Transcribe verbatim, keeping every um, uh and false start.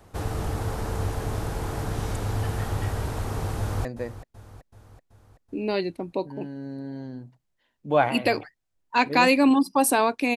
Gente. No, yo tampoco. Mm, Y te- bueno, acá, dime. digamos, pasaba que